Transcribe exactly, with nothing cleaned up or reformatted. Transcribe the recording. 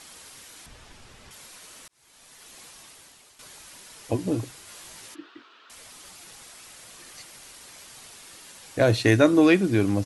Ama ya şeyden dolayı da diyorum